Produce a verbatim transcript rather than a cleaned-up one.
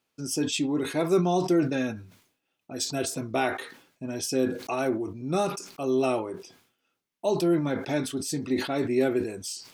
and said she would have them altered then. I snatched them back, and I said I would not allow it. Altering my pants would simply hide the evidence.